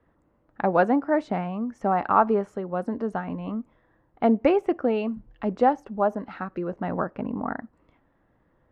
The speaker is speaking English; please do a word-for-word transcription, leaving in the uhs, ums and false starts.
I wasn't crocheting, so I obviously wasn't designing, and basically, I just wasn't happy with my work anymore.